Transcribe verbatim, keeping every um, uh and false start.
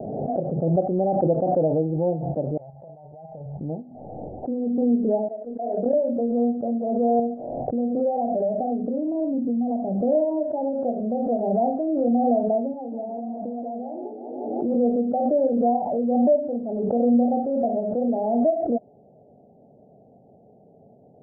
Fue la primera pelota, pero béisbol, porque hasta las bases, ¿no? Sí, sí, ya. Entonces, entonces, le tira la pelota a mi prima, mi prima la patea, sale corriendo por la base y una de las bases allá a la base. Y resulta que ella, ella pues, salió corriendo rápido para la base.